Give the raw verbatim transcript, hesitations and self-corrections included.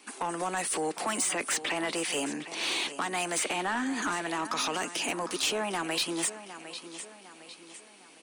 on one oh four point six Planet F M. My name is Anna, I'm an alcoholic, and we'll be chairing our meeting this